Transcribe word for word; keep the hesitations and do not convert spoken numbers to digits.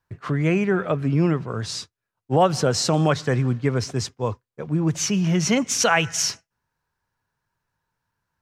the creator of the universe, loves us so much that he would give us this book, that we would see his insights.